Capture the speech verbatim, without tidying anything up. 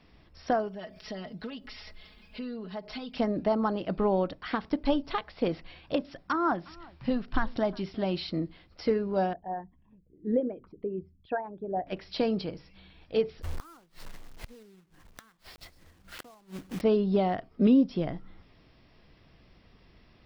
so that uh, Greeks who had taken their money abroad have to pay taxes. It's us who've passed legislation to uh, uh, limit these triangular exchanges. It's us who asked from the uh, media